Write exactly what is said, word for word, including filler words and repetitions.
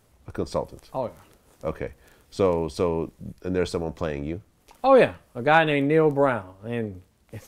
A consultant. Oh yeah. Okay. So so and there's someone playing you. Oh yeah, a guy named Neil Brown, and it's